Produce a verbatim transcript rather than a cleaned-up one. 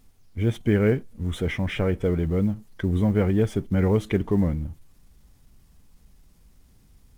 J'espérais, vous sachant charitable et bonne, que vous enverriez à cette malheureuse quelque aumône.